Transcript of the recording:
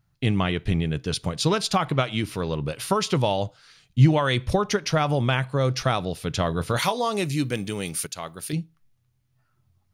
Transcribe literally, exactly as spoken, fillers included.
in my opinion, at this point. So let's talk about you for a little bit. First of all, you are a portrait travel, macro travel photographer. How long have you been doing photography?